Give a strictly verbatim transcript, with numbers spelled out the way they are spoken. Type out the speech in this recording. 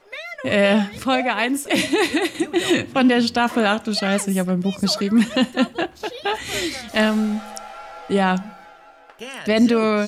äh, Folge eins von der Staffel. Ach du Scheiße, ich habe ein Buch geschrieben. ähm, ja, wenn du